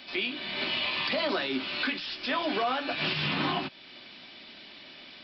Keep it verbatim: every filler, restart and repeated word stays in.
Pele could still run